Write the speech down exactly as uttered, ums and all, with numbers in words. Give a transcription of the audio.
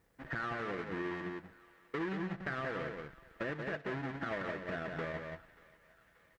Power, dude. eighty power. Ed's got eighty power like that, bro.